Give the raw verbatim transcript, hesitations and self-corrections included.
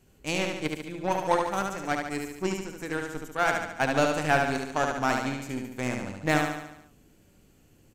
And if you want more content like this, please consider subscribing. I'd love to have you as part of my YouTube family. Now,